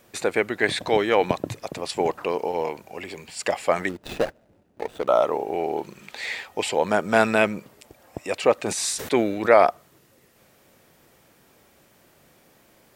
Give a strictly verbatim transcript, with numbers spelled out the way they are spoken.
Istället för jag brukar skoja om att, att det var svårt att, att, att liksom skaffa en vit käpp och sådär och, och, och så. Men, men jag tror att den stora